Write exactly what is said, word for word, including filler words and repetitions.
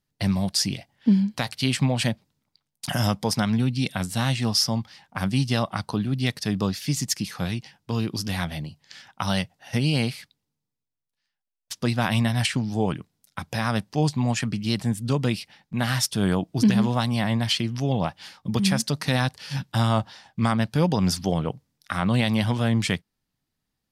emócie. Mm. Taktiež môže, poznám ľudí a zažil som a videl, ako ľudia, ktorí boli fyzicky chorí, boli uzdravení. Ale hriech vplýva aj na našu vôľu. A práve pôst môže byť jeden z dobrých nástrojov uzdravovania mm-hmm. aj našej vôle. Lebo mm-hmm. častokrát uh, máme problém s vôľou. Áno, ja nehovorím, že